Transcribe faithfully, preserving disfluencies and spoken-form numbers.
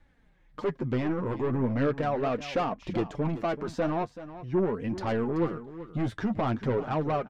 Click the banner or go to America Out Loud Shop to get twenty-five percent off your entire order. Use coupon code OUTLOUD